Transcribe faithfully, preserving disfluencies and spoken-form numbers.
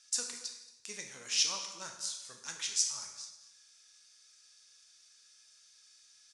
took it, giving her a sharp glance from anxious eyes.